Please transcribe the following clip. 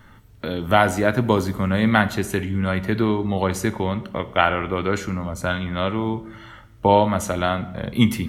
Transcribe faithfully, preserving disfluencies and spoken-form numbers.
وضعیت بازیکن‌های منچستر یونایتد رو مقایسه کن، قرارداداشون و مثلا اینا رو با مثلا این تیم